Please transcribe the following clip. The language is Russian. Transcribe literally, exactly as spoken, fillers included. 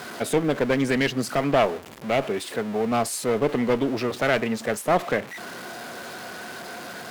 особенно когда не замешаны скандалы, да, то есть как бы у нас в этом году уже вторая тренерская отставка.